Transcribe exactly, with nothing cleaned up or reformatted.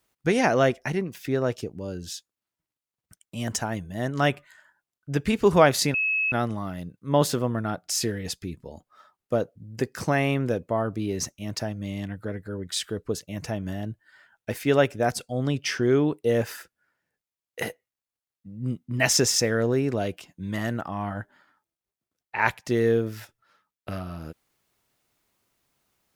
but yeah, like I didn't feel like it was anti-men. Like the people who I've seen online, most of them are not serious people, but the claim that Barbie is anti-man or Greta Gerwig's script was anti-men, I feel like that's only true if necessarily like men are active, uh,